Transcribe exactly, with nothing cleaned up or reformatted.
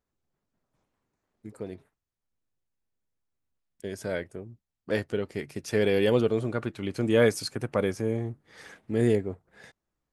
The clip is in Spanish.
Icónico. Exacto. Eh, pero qué, qué chévere. Deberíamos vernos un capitulito un día de estos. ¿Qué te parece, me Diego?